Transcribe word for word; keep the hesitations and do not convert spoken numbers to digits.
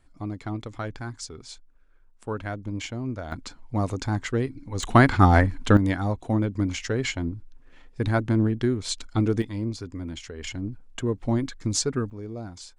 on account of high taxes, for it had been shown that, while the tax rate was quite high during the Alcorn administration, it had been reduced under the Ames administration to a point considerably less.